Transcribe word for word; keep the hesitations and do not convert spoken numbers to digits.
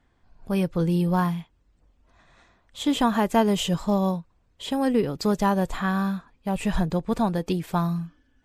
我也不例外。世雄还在的时候，身为旅游作家的他要去很多不同的地方，